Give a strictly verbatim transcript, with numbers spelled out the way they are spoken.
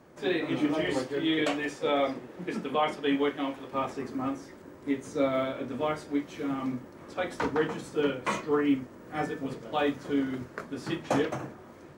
To introduce to you this um, this device I've been working on for the past six months. It's uh, a device which um, takes the register stream as it was played to the SID chip